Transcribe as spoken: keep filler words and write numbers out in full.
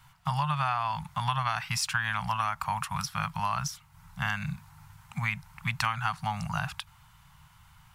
A lot of our a lot of our history and a lot of our culture was verbalised, and we we don't have long left.